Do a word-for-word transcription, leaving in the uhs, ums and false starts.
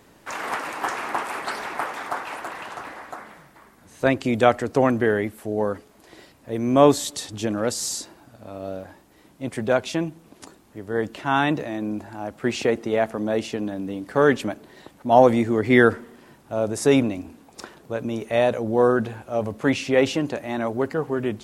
Thank you, Doctor Thornberry, for a most generous uh, introduction. You're very kind, and I appreciate the affirmation and the encouragement from all of you who are here uh, this evening. Let me add a word of appreciation to Anna Wicker. Where did